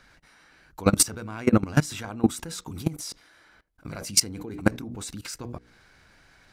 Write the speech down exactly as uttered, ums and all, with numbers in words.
Kolem sebe má jenom les, žádnou stezku, nic. Vrací se několik metrů po svých stopách.